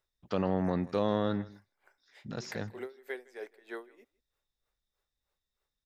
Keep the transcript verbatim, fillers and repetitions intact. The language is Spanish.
autónomo un montón, no El sé. cálculo diferencial que yo vi,